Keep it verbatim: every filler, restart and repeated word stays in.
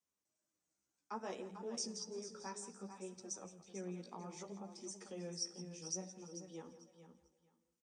Other important neoclassical painters of the period are Jean-Baptiste Greuze and Joseph Maribien.